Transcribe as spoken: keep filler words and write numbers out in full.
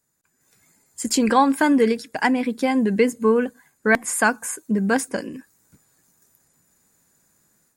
C'est une grande fan de l'équipe américaine de baseball Red Sox de Boston.